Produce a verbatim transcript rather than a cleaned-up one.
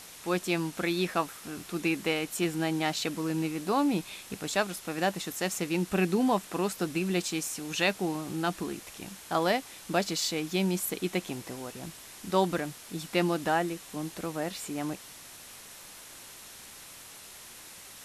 Потім приїхав туди, де ці знання ще були невідомі, і почав розповідати, що це все він придумав, просто дивлячись у ЖЕКу на плитки. Але, бачиш, є місце і таким теоріям. Добре, йдемо далі контроверсіями.